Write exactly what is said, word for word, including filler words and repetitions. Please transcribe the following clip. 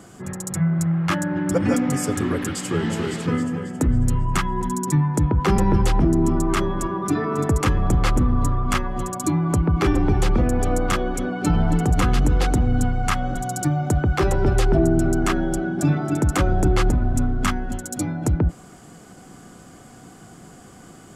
Let, let me set the record straight, straight, straight, straight.